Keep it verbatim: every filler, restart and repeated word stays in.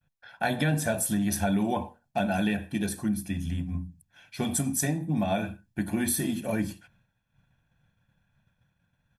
Ein ganz herzliches Hallo an alle, die das Kunstlied lieben. Schon zum zehnten Mal begrüße ich euch